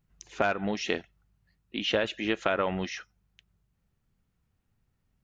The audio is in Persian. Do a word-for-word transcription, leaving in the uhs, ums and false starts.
فرموشه، ریشه‌اش میشه فراموش.